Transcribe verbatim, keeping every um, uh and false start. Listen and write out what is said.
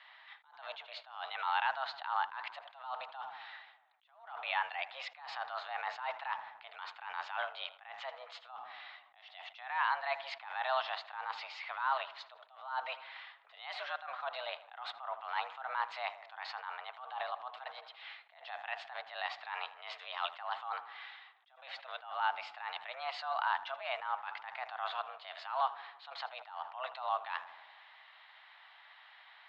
Matovič by z toho nemal radosť, ale akceptoval by to. Čo urobí Andrej Kiska, sa dozvieme zajtra, keď má strana Za ľudí predsedníctvo. Ešte včera Andrej Kiska veril, že strana si schváli vstup do vlády. Dnes už o tom chodili rozporúplné informácie, ktoré sa nám nepodarilo potvrdiť, keďže predstavitelia strany nezdvíhali telefón. Čo by vstup do vlády strane priniesol a čo by jej naopak takéto rozhodnutie vzalo, som sa pýtal politológa